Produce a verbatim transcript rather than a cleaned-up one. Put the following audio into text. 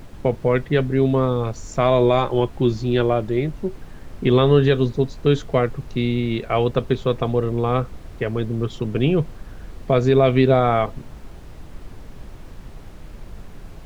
pra porta e abriu uma sala lá, uma cozinha lá dentro. E lá onde eram os outros dois quartos que a outra pessoa tá morando lá, que é a mãe do meu sobrinho, fazer lá virar